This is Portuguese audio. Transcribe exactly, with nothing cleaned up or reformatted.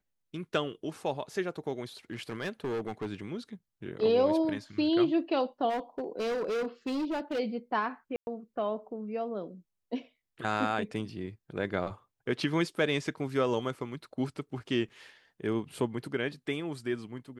Então, o forró... Você já tocou algum instrumento ou alguma coisa de música? Eu finjo musical? que eu toco... Eu, eu finjo acreditar que eu toco violão. Ah, entendi. Legal. Eu tive uma experiência com violão, mas foi muito curta, porque eu sou muito grande, tenho os dedos muito